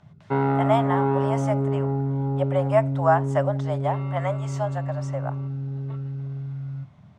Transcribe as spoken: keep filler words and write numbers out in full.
De nena volia ser actriu i aprengué a actuar, segons ella, prenent lliçons a casa seva.